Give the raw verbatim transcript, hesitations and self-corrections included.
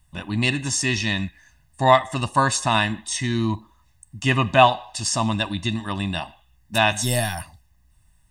But we made a decision for for the first time to give a belt to someone that we didn't really know. That's yeah.